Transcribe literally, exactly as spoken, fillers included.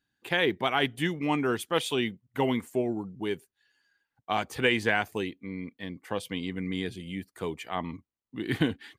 Okay, but I do wonder, especially going forward with uh, today's athlete, and and trust me, even me as a youth coach, I'm